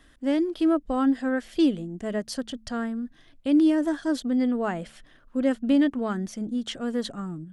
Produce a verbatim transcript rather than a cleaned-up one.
Then came upon her a feeling that at such a time any other husband and wife would have been at once in each other's arms.